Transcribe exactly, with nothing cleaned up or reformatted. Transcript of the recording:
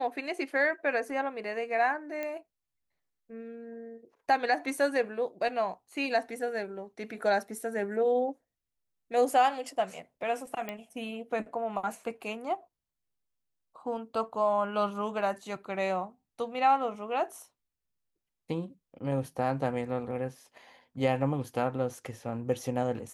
Phineas y Ferb, pero ese ya lo miré de grande. Mm, también las pistas de Blue. Bueno, sí, las pistas de Blue. Típico, las pistas de Blue. Me gustaban mucho también, pero eso también sí fue como más pequeña, junto con los Rugrats, yo creo. ¿Tú mirabas los Rugrats? Sí, me gustaban también los logros. Ya no me gustaban los que son versión adolescente.